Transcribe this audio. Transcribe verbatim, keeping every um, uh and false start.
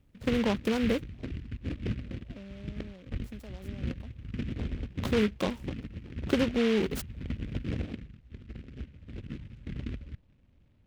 되는 것 같긴 한데. 오, 진짜 마지막일까? 그러니까. 그리고